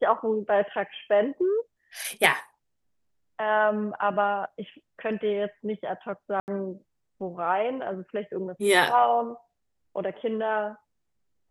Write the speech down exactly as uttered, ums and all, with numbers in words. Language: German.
ich auch einen Beitrag spenden. Ja. Ähm, aber ich könnte jetzt nicht ad hoc sagen, wo rein. Also vielleicht irgendwas für ja. Frauen oder Kinder.